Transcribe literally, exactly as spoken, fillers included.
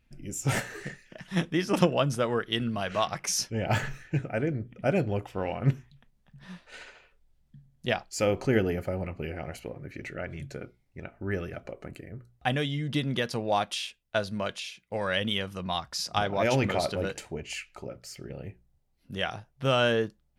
These These are the ones that were in my box. Yeah. I didn't I didn't look for one. Yeah. So clearly if I want to play a Counterspell in the future, I need to, you know, really up up my game. I know you didn't get to watch as much or any of the mocks. I watched I only most caught, of like, it. Twitch clips, really. Yeah. The